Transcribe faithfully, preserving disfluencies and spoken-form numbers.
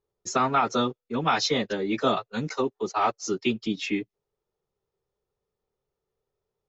桑那州尤马县的一个人口普查指定地区。